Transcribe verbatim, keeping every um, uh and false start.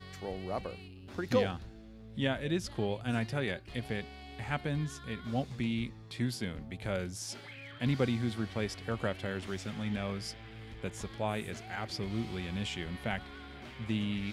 natural rubber. Pretty cool. Yeah. Yeah, it is cool. And I tell you, if it happens, it won't be too soon, because anybody who's replaced aircraft tires recently knows that supply is absolutely an issue. In fact, the